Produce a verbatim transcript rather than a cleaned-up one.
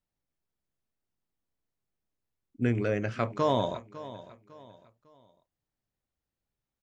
หนึ่งเลยนะครับก็